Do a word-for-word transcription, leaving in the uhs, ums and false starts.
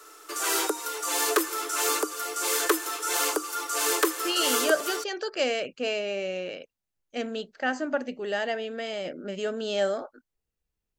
Sí, yo, yo siento que, que en mi caso en particular a mí me, me dio miedo